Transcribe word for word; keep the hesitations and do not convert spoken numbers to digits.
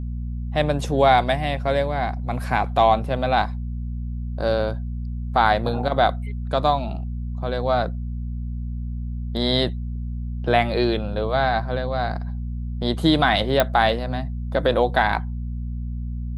ให้มันชัวร์ไม่ให้เขาเรียกว่ามันขาดตอนใช่ไหมล่ะเออฝ่ายมึงก็แบบก็ต้องเขาเรียกว่ามีแหล่งอื่นหรือว่าเขาเรียกว่ามีที่ใหม่ที่จะไปใช่ไหมก็เป็นโอกาส